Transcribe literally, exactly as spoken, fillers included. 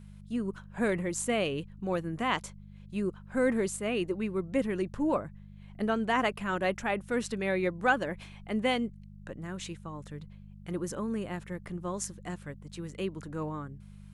You heard her say more than that. You heard her say that we were bitterly poor, and on that account I tried first to marry your brother, and then—" But now she faltered, and it was only after a convulsive effort that she was able to go on.